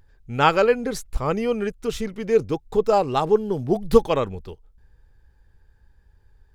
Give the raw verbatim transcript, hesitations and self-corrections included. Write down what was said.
নাগাল্যান্ডের স্থানীয় নৃত্যশিল্পীদের দক্ষতা আর লাবণ্য মুগ্ধ করার মতো।